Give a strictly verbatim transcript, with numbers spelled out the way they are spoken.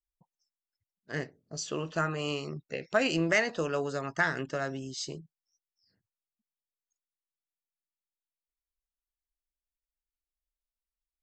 Eh, assolutamente. Poi in Veneto lo usano tanto la bici.